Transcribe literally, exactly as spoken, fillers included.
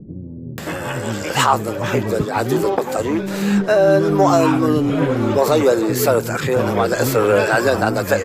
حاضر عديد الطريق. الوصية اللي صارت أخيرا بعد أثر إعلان عن نتائج